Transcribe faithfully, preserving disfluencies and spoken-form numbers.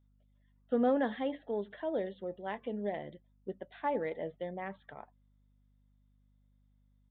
Pomona High School's colors were black and red, with the pirate as their mascot.